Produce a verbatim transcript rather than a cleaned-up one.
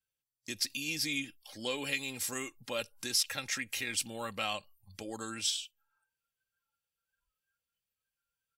It's easy, low-hanging fruit, but this country cares more about borders